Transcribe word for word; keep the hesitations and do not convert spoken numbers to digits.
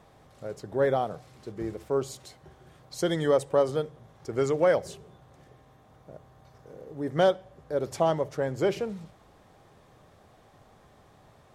It's a great honor to be the first sitting U S president to visit Wales. Uh, we've met at a time of transition